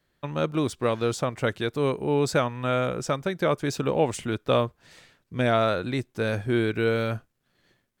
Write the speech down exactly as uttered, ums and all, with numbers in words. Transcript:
med Blues Brothers soundtracket och, och sen, sen tänkte jag att vi skulle avsluta med lite hur